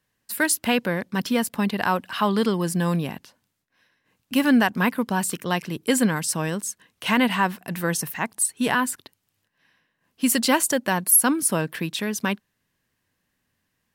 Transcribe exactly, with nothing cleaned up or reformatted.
In his first paper, Matthias pointed out how little was known yet. Given that microplastic likely is in our soils, can it have adverse effects, he asked. He suggested that some soil creatures might